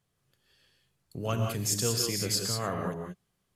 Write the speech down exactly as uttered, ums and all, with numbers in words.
One can still see the scar where